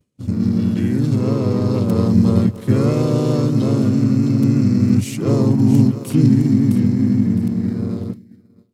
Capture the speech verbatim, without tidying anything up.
لها مكانا شرقيا.